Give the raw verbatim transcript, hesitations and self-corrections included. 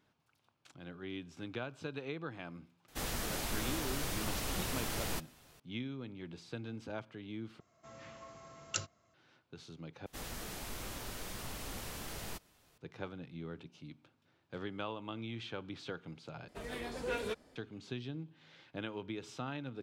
And it reads, "Then God said to Abraham, as for you, you must keep my covenant, you and your descendants after you. This is my covenant, the covenant you are to keep. Every male among you shall be circumcised. Circumcision, and it will be a sign of the